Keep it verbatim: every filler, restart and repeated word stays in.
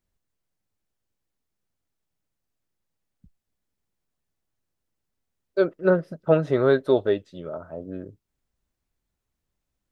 那那是通勤会坐飞机吗？还是